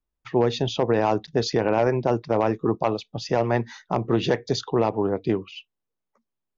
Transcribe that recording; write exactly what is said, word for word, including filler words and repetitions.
influeixen sobre altres i agraden del treball grupal, especialment en projectes col·laboratius.